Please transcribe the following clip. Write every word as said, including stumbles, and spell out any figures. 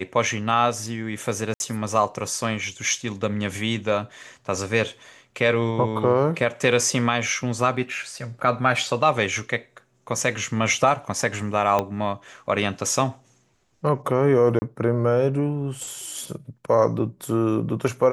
ir para o ginásio e fazer assim umas alterações do estilo da minha vida. Estás a ver? Ok. Quero, quero ter assim mais uns hábitos assim, um bocado mais saudáveis. O que é que consegues-me ajudar? Consegues-me dar alguma orientação? Ok, olha, primeiro, se- pá, dou-te dou-te os